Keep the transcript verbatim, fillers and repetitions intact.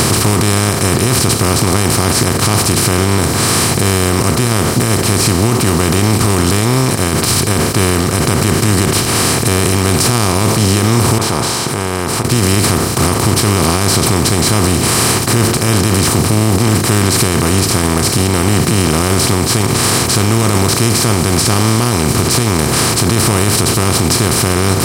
for, for det er, at efterspørgselen rent faktisk er kraftigt faldende. Øhm, og det har Cathy Wood jo været inde på længe, at, at, øhm, at der bliver bygget øh, inventar op hjemme hos os. Øh, fordi vi ikke har, har kunnet tæmme rejse og sådan nogle ting, så har vi købt alt det, vi skulle bruge, nye køleskaber, isterningsmaskiner og nye biler og alle sådan nogle ting. Så nu er der måske ikke sådan den samme mangel på tingene, så det får efterspørgselen til at falde.